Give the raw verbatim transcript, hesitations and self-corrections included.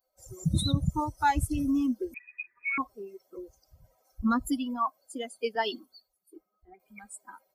商工会青年部の、えーと、お祭りのチラシデザインをさせていただきました。